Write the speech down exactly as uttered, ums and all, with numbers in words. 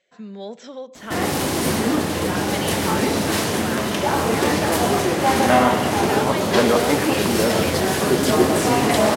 multiple times. Wenn du